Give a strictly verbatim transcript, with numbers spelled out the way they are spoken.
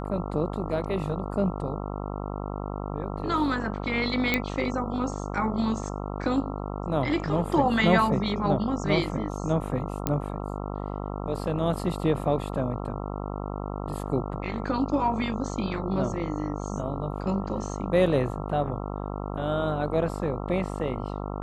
Cantou, tu gaguejando, cantou. Meu Deus. Não, mas é porque ele meio que fez algumas... algumas can... Não, ele cantou não fez, meio não ao fez, vivo não, algumas não vezes. Fez, não fez, não fez. Você não assistia Faustão, então. Desculpa. Ele cantou ao vivo, sim, algumas não, vezes. Não, não. Cantou, sim. Beleza, tá bom. Ah, agora sou eu. Pensei.